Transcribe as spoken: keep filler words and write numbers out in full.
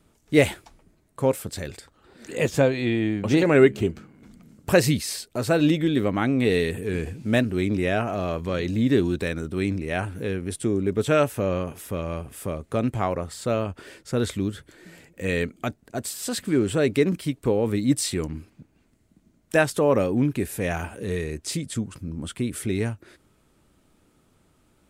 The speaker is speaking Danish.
Ja, kort fortalt. Altså, øh, og så kan man jo ikke kæmpe. Præcis. Og så er det ligegyldigt, hvor mange øh, mand du egentlig er, og hvor eliteuddannet du egentlig er. Øh, hvis du løber tør for, for, for gunpowder, så, så er det slut. Øh, og, og så skal vi jo så igen kigge på over ved Itium. Der står der ungefær øh, ti tusind, måske flere.